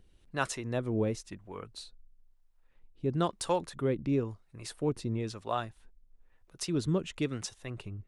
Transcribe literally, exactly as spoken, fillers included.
Natty never wasted words. He had not talked a great deal in his fourteen years of life, but he was much given to thinking.